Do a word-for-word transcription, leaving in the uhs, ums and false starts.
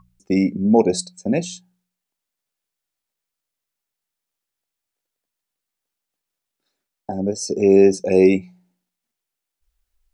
the modest finish. And this is a